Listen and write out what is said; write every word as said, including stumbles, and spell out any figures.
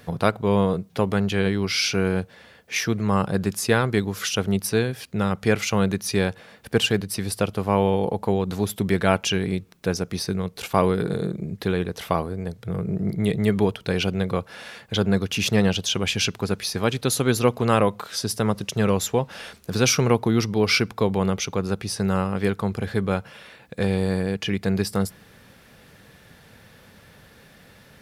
Tak, bo to będzie już siódma edycja biegów w Szczawnicy. Na pierwszą edycję, w pierwszej edycji wystartowało około dwieście biegaczy i te zapisy no, trwały tyle, ile trwały. Jakby no, nie, nie było tutaj żadnego, żadnego ciśnienia, że trzeba się szybko zapisywać i to sobie z roku na rok systematycznie rosło. W zeszłym roku już było szybko, bo na przykład zapisy na Wielką Prechybę, yy, czyli ten dystans